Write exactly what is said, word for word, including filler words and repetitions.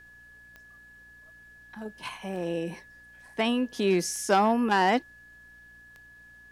Okay, thank you so much.